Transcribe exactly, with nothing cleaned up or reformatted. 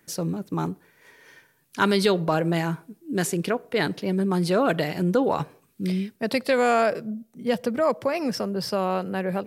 Som att man ja, men jobbar med, med sin kropp egentligen, men man gör det ändå. Mm. Jag tyckte det var jättebra poäng som du sa när du